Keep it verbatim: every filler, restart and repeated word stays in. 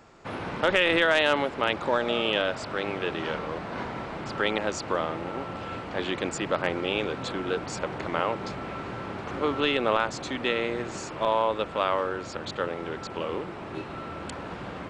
Okay, here I am with my corny uh, spring video. Spring has sprung. As you can see behind me, the tulips have come out. Probably in the last two days, all the flowers are starting to explode.